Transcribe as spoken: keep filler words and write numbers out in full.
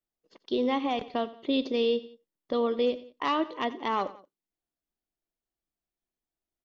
Skin and hair completely, thoroughly, out and out.